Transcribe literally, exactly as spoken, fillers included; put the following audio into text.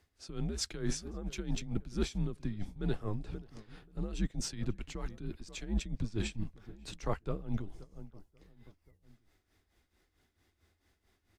So in this case, I'm changing the position of the minute hand, and as you can see, the protractor is changing position to track that angle.